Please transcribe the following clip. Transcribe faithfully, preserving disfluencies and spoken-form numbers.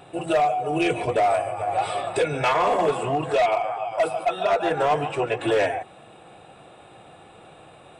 उदा नूरे खुदा है ते नाम हजूर दा अल्लाह दे नाम विचों निकले है।